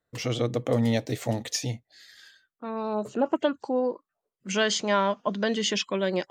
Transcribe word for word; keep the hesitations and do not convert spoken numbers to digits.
Proszę, że dopełnienia tej funkcji. Na początku września odbędzie się szkolenie